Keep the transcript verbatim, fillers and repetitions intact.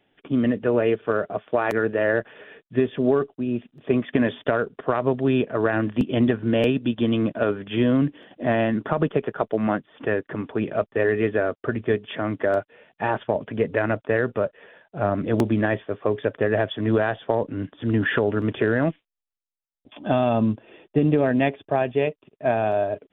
fifteen minute delay for a flagger there. This work we think is going to start probably around the end of May, beginning of June, and probably take a couple months to complete up there. It is a pretty good chunk of asphalt to get done up there, but um, it will be nice for folks up there to have some new asphalt and some new shoulder material. Um, then to our next project, uh,